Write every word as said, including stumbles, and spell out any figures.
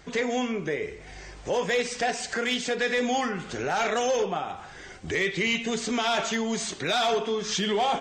De unde? Povestea scrisă de demult la Roma de Titus Macius Plautus și lua